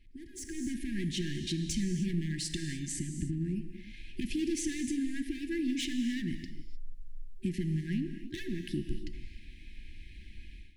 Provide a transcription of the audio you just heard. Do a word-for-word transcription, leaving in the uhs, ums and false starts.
Let's go before a judge and tell him our story, said the boy. If he decides in your favor, you shall have it. If in mine, I will keep it.